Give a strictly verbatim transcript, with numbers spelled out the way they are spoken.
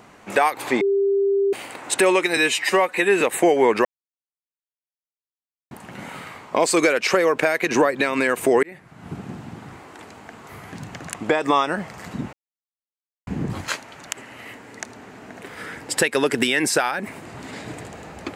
Doc fee. Still looking at this truck. It is a four-wheel drive. Also got a trailer package right down there for you. Bed liner. Let's take a look at the inside.